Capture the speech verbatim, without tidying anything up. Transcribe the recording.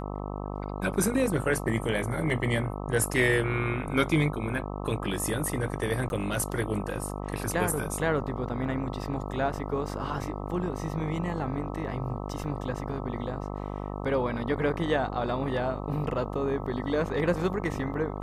Ah, pues son de las mejores películas, ¿no? En mi opinión. Las que mm, no tienen como una conclusión, sino que te dejan con más preguntas que Claro, respuestas. claro, tipo, también hay muchísimos clásicos. Ah, sí, boludo, sí se me viene a la mente, hay muchísimos clásicos de películas. Pero bueno, yo creo que ya hablamos ya un rato de películas. Es gracioso porque siempre